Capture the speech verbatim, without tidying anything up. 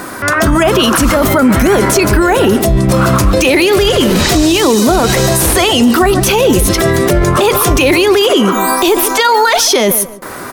Ready to go from good to great. Dairy Lee. New look, same great taste. It's Dairy Lee. It's delicious.